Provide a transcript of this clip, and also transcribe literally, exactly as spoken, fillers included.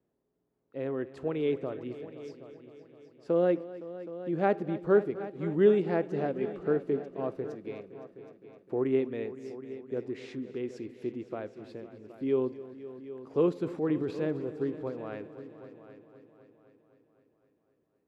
and we're twenty-eighth on defense. So, like, you had to be perfect. You really had to have a perfect offensive game. forty-eight minutes. You have to shoot basically fifty-five percent from the field, close to forty percent from the three-point line.